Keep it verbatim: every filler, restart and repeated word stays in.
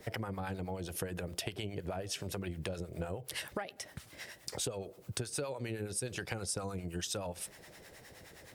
back of my mind, I'm always afraid that I'm taking advice from somebody who doesn't know. Right. So to sell, I mean, in a sense, you're kind of selling yourself